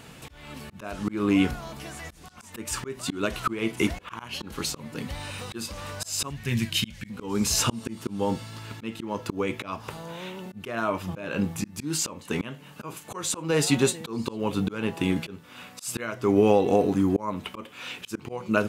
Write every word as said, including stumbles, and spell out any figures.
that really sticks with you, like create a passion for something, just something to keep you going, something to want, make you want to wake up, get out of bed and to do something. And of course some days you just don't, don't want to do anything, you can stare at the wall all you want, but it's important that